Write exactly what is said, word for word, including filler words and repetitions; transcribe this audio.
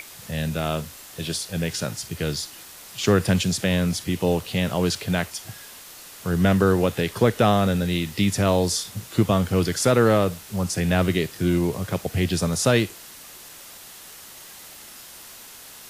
And uh, it just, it makes sense because short attention spans, people can't always connect, remember what they clicked on, and they need details, coupon codes, et cetera. Once they navigate through a couple pages on the site.